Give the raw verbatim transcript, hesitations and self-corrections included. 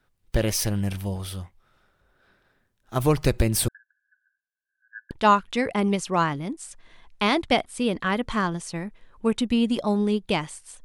per essere nervoso. A volte penso... Doctor and Miss Rylance, Aunt Betsy and Ida Palliser were to be the only guests.